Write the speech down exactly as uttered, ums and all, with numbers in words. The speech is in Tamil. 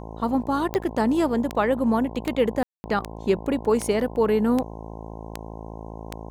அவன் பாட்டுக்கு தனியா வந்து பழகுமான்னு டிக்கெட் எடுத்து அனுப்பிட்டான். எப்படி போய் சேர போறேனோ?